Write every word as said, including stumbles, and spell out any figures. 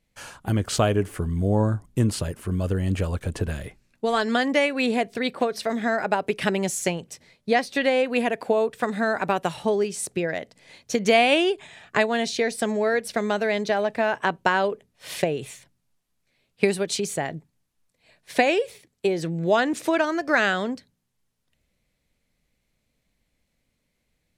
I'm excited for more insight from Mother Angelica today. Well, on Monday, we had three quotes from her about becoming a saint. Yesterday, we had a quote from her about the Holy Spirit. Today, I want to share some words from Mother Angelica about faith. Here's what she said. Faith is one foot on the ground